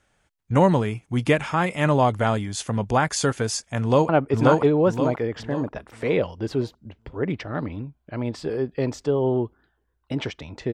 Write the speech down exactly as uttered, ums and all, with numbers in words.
Normally, we get high analog values from a black surface and low... It's low, not, it wasn't low, like an experiment low. that failed. This was pretty charming. I mean, it's, uh, and still interesting, too.